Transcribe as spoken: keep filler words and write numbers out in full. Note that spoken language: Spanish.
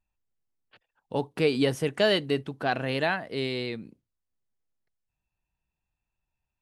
Ok, y acerca de, de tu carrera, eh,